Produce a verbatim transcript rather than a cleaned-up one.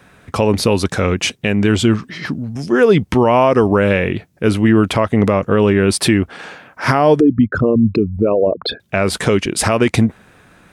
call themselves a coach. And there's a really broad array, as we were talking about earlier, as to how they become developed as coaches, how they can